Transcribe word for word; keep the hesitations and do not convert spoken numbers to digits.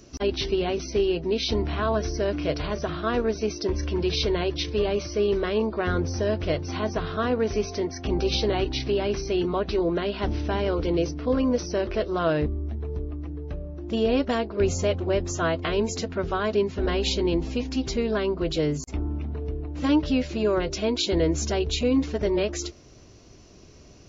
H V A C ignition power circuit has a high resistance condition. H V A C main ground circuits has a high resistance condition. H V A C module may have failed and is pulling the circuit low. The Airbag Reset website aims to provide information in fifty-two languages. Thank you for your attention and stay tuned for the next